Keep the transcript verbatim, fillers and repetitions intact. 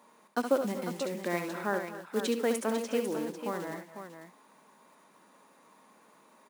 A footman entered bearing the harp, which he placed on a table in the corner.